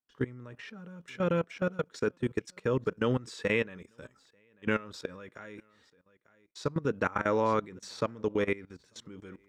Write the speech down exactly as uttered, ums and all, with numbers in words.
screaming like, shut up, shut up, shut up, because that dude gets killed, but no one's saying anything. You know what I'm saying? Like, I, some of the dialogue and some of the way that this movie